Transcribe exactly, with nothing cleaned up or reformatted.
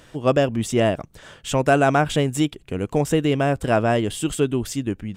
Robert Bussière. Chantal Lamarche indique que le Conseil des maires travaille sur ce dossier depuis